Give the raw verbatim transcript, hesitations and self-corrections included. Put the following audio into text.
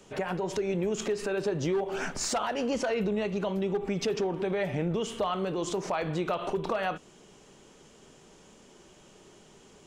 क्या दोस्तों ये न्यूज किस तरह से जियो सारी की सारी दुनिया की कंपनी को पीछे छोड़ते हुए हिंदुस्तान में दोस्तों फाइव जी का खुद का यहाँ